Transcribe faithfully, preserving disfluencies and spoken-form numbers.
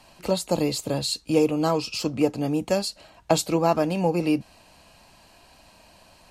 Vehicles terrestres i aeronaus sud-vietnamites es trobaven immobilitzats